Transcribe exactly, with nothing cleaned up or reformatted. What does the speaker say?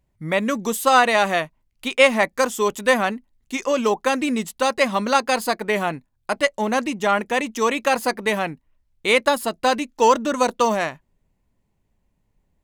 ਮੈਨੂੰ ਗੁੱਸਾ ਆ ਰਿਹਾ ਹੈ ਕਿ ਇਹ ਹੈਕਰ ਸੋਚਦੇ ਹਨ ਕਿ ਉਹ ਲੋਕਾਂ ਦੀ ਨਿੱਜਤਾ 'ਤੇ ਹਮਲਾ ਕਰ ਸਕਦੇ ਹਨ ਅਤੇ ਉਨ੍ਹਾਂ ਦੀ ਜਾਣਕਾਰੀ ਚੋਰੀ ਕਰ ਸਕਦੇ ਹਨ। ਇਹ ਤਾਂ ਸੱਤਾ ਦੀ ਘੋਰ ਦੁਰਵਰਤੋਂ ਹੈ।